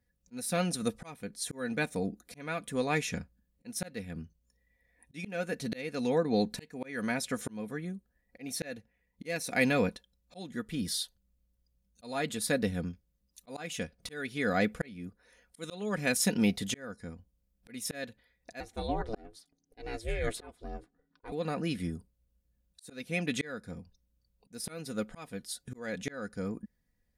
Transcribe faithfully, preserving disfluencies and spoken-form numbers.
And the sons of the prophets who were in Bethel came out to Elisha, and said to him, Do you know that today the Lord will take away your master from over you? And he said, Yes, I know it. Hold your peace. Elijah said to him, Elisha, tarry here, I pray you, for the Lord has sent me to Jericho. But he said, As the Lord lives, and as you yourself live, I will not leave you. So they came to Jericho. The sons of the prophets who were at Jericho